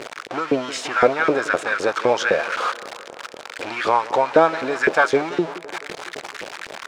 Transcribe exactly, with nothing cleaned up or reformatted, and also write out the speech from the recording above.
Le ministre iranien des Affaires étrangères. L'Iran condamne les États-Unis.